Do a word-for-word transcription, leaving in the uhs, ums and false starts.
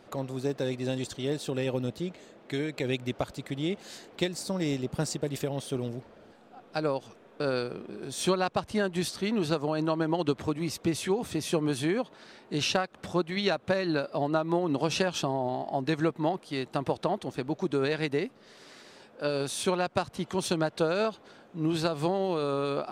quand vous êtes avec des industriels sur l'aéronautique que, qu'avec des particuliers. Quelles sont les, les principales différences selon vous ? Alors, euh, sur la partie industrie, nous avons énormément de produits spéciaux faits sur mesure et chaque produit appelle en amont une recherche en, en développement qui est importante. On fait beaucoup de R et D. Euh, sur la partie consommateur, nous avons euh,